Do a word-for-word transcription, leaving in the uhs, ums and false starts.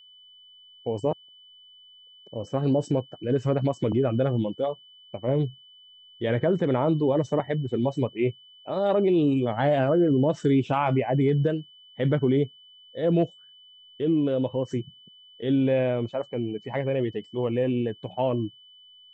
هو صح. هو صراحه المصمت، انا لسه فاتح مصمت جديد عندنا في المنطقه، انت فاهم. يعني اكلت من عنده، وانا صراحه احب في المصمت ايه. انا راجل ع- راجل مصري شعبي عادي جدا. احب اكل ايه؟ إيه مخ، إيه المخاصي، إيه ال- مش عارف كان في حاجه تانيه بيتاكلوها اللي هي الطحال.